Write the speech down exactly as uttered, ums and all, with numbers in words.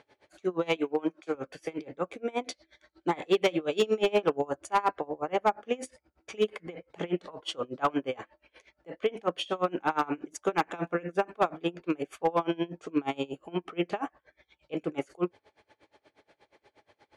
you where you want to, to send your document, now either your email, WhatsApp, or whatever. Please click the print option down there. The print option, um, it's gonna come. For example, I've linked my phone to my home printer and to my school